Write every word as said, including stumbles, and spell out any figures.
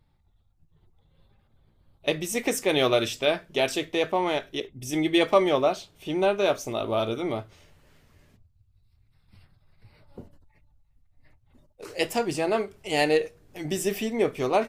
E bizi kıskanıyorlar işte. Gerçekte yapamay bizim gibi yapamıyorlar. Filmlerde yapsınlar bari, değil mi? E tabii canım, yani bizi film yapıyorlar.